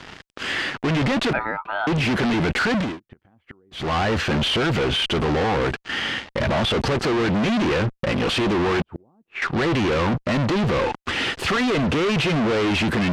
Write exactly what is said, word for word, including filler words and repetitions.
When you get to the page, you can leave a tribute to Pastor Ray's life and service to the Lord. And also click the word media, and you'll see the words watch, radio, and Devo. Three engaging ways you can